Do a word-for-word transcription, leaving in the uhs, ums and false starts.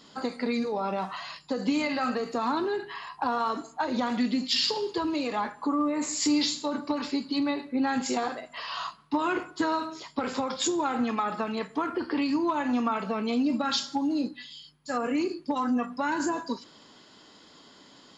te krijuara të dielën dhe të hënën, uh, janë dy ditë shumë të mira, kryesisht për përfitime financiare, për të përforcuar një marrëdhënie, për të krijuar një marrëdhënie, një bashkëpunim të ri, por në baza të